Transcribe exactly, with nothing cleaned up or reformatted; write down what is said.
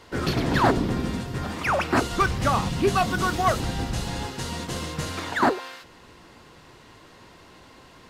Good job! Keep up the good work!